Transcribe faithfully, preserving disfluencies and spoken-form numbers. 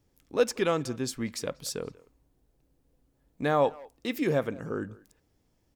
Let's get on to this week's episode. Now, if you haven't heard,